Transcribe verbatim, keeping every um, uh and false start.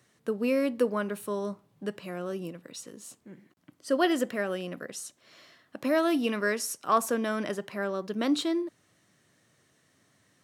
The weird, the wonderful, the parallel universes. Mm. So what is a parallel universe? A parallel universe, also known as a parallel dimension,